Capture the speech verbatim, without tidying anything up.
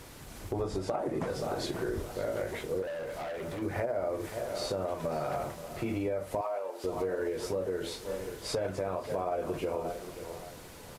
Well, the society does not disagree with that, actually. I, I do have some uh, P D F files of various letters sent out by the Jehovah